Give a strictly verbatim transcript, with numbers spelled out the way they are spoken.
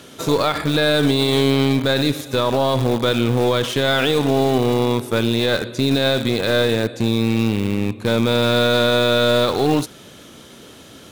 أحلام بل افتراه بل هو شاعر فليأتنا بآية كما أرسل